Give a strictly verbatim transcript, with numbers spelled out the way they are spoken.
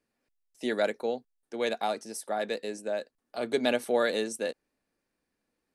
theoretical. The way that I like to describe it is that a good metaphor is that